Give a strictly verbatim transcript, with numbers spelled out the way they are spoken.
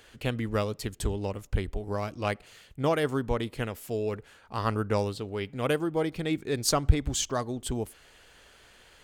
can be relative to a lot of people, right? Like, not everybody can afford one hundred dollars a week. Not everybody can even, and some people struggle to afford